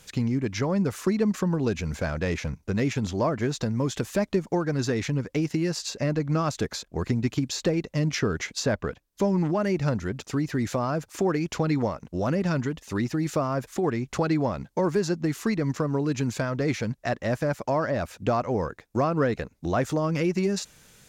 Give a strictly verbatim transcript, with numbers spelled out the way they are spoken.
asking you to join the Freedom From Religion Foundation, the nation's largest and most effective organization of atheists and agnostics, working to keep state and church separate. Phone one eight hundred, three three five, four zero two one, one eight hundred, three three five, four zero two one, or visit the Freedom From Religion Foundation at F F R F dot org. Ron Reagan, lifelong atheist,